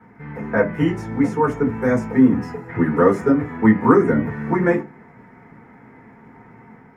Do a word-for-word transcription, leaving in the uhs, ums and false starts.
At Pete's, we source the best beans. We roast them, we brew them, we make